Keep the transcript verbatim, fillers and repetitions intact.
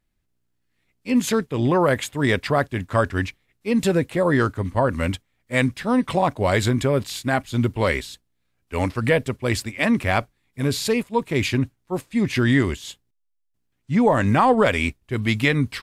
Insert the Lurex three attracted cartridge into the carrier compartment and turn clockwise until it snaps into place. Don't forget to place the end cap in a safe location for future use. You are now ready to begin